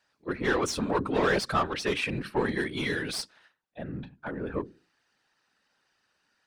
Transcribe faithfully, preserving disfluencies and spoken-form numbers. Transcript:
we're here with some more glorious conversation for your ears, and I really hope